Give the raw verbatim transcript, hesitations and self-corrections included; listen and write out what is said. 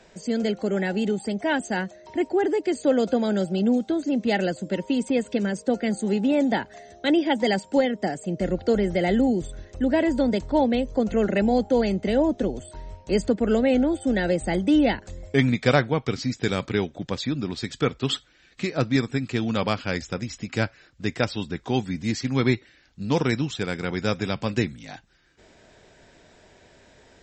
del coronavirus en casa, recuerde que solo toma unos minutos limpiar las superficies que más toca en su vivienda, manijas de las puertas, interruptores de la luz, lugares donde come, control remoto, entre otros. Esto por lo menos una vez al día. En Nicaragua persiste la preocupación de los expertos que advierten que una baja estadística de casos de COVID diecinueve no reduce la gravedad de la pandemia.